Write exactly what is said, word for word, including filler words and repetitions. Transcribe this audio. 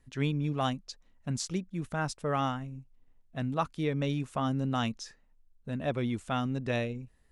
dream you light, and sleep you fast for aye, and luckier may you find the night than ever you found the day.